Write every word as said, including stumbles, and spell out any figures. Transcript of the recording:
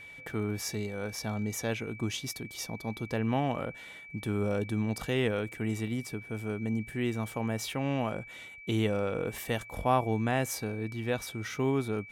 que c'est, euh, c'est un message gauchiste qui s'entend totalement, euh, de, euh, de montrer euh, que les élites peuvent manipuler les informations euh, et euh, faire croire aux masses euh, diverses choses